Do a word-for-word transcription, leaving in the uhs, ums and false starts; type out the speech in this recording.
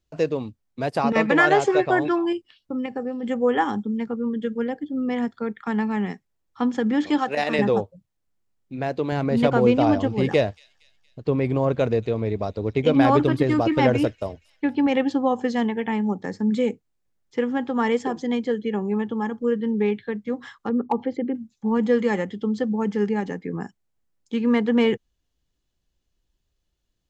बनाते तुम। मैं चाहता मैं हूँ तुम्हारे बनाना हाथ का शुरू कर खाऊं। दूंगी। तुमने कभी मुझे बोला तुमने कभी मुझे बोला कि तुम्हें मेरे हाथ का खाना खाना है? हम सभी उसके हाथ का रहने खाना दो। खाते हैं। मैं तुम्हें तुमने हमेशा कभी बोलता नहीं आया मुझे हूँ, ठीक बोला। है। तुम इग्नोर कर देते हो मेरी बातों को, ठीक है, मैं भी इग्नोर करती तुमसे इस क्योंकि बात पे मैं लड़ भी सकता हूँ। क्योंकि मेरे भी सुबह ऑफिस जाने का टाइम होता है, समझे? सिर्फ मैं तुम्हारे हिसाब से नहीं चलती रहूंगी, मैं तुम्हारा पूरे दिन वेट करती हूँ। और मैं ऑफिस से भी बहुत जल्दी आ जाती हूँ, तुमसे बहुत जल्दी आ जाती हूँ मैं। क्योंकि मैं तो मेरे